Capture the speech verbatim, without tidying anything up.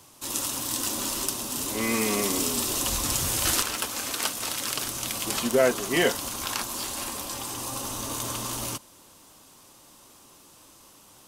Mmm. Wish you guys were here.